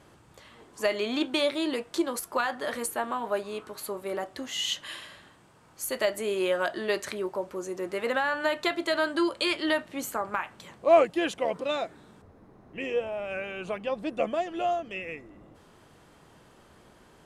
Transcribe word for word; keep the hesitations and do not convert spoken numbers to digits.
Vous allez libérer le Kino Squad récemment envoyé pour sauver la touche, c'est-à-dire le trio composé de Devilman, Capitaine Hondu et le puissant Mag. Ah, ok, je comprends. Mais euh, je regarde vite de même, là, mais...